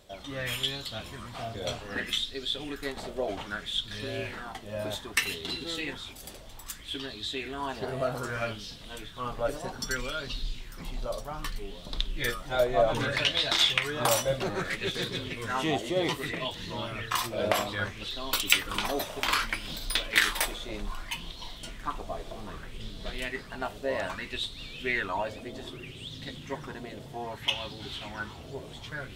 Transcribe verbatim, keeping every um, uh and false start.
Yeah, we heard that, didn't we? Yeah. And it was, it was all against the rolls, you know, it's clear yeah. out, yeah. crystal clear. You can see us, something that you see a line there. One of those, kind of like Second Bill Rose. She's like a run for Yeah. Oh, yeah. I remember that story, yeah. I remember it. Cheers, cheers. McCarthy did on the whole thing, but he was fishing pucker bait, wasn't he? But he had enough there, and he just realised if he just kept dropping them in four or five all the time. What was trout?